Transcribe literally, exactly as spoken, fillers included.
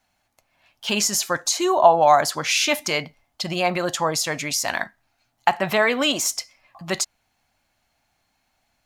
Cases for two O Rs were shifted to the ambulatory surgery center. At the very least, the